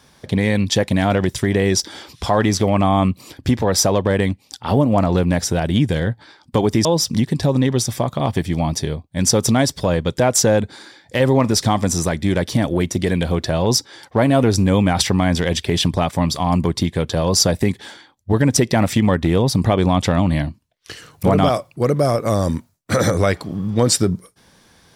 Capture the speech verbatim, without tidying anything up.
checking in, checking out every three days, parties going on, people are celebrating. I wouldn't want to live next to that either. But with these, you can tell the neighbors to fuck off if you want to. And so it's a nice play. But that said, everyone at this conference is like, dude, I can't wait to get into hotels. Right now, there's no masterminds or education platforms on boutique hotels. So I think we're going to take down a few more deals and probably launch our own here. Why what about, not? What about um, like once the